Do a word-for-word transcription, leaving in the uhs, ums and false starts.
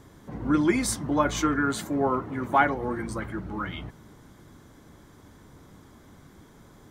Release blood sugars for your vital organs like your brain.